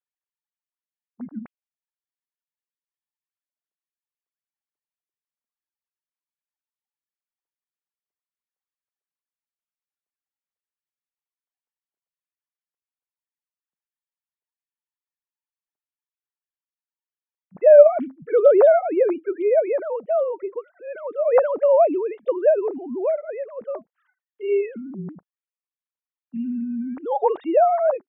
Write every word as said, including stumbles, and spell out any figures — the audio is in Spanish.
había visto que había notado que no había notado algo en estos dedos, como guarda, había notado. Eh, no conocía